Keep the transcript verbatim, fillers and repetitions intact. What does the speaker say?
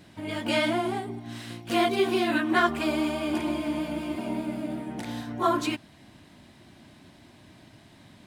Again, can't you hear him knocking? Won't you?